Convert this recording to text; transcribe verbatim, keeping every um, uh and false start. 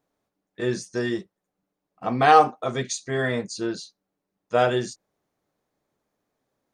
is the amount of experiences that is